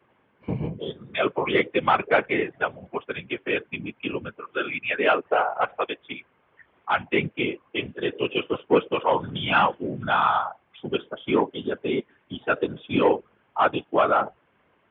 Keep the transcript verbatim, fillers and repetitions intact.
El, el projecte marca que damunt pues, tenim que fer divuit quilòmetres de línia d'alta hasta Betxí. Entenc que entre tots aquests puestos on hi ha una subestació que ja té aquesta tensió adequada,